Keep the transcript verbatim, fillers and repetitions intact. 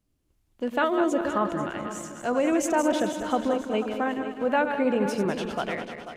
The fountain was a compromise, a way to establish a public lakefront without creating too much clutter.